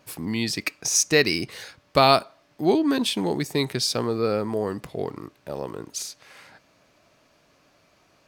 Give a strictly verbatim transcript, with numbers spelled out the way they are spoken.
music steady, but we'll mention what we think are some of the more important elements.